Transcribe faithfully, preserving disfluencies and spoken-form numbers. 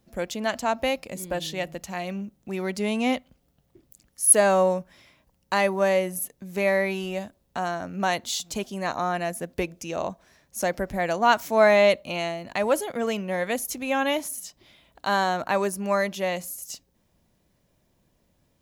approaching that topic, especially mm. at the time we were doing it. So I was very um, much taking that on as a big deal. So I prepared a lot for it, and I wasn't really nervous, to be honest. Um, I was more just